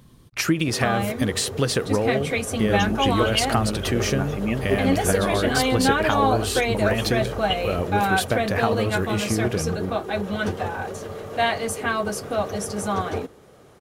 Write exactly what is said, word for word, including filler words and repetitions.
Treaties have an explicit role kind of in the U S Constitution, and, and there are explicit powers granted uh, with uh, respect to how those are issued. And I want that. That is how this quilt is designed.